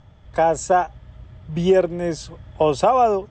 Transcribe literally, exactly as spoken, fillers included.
casa viernes o sábado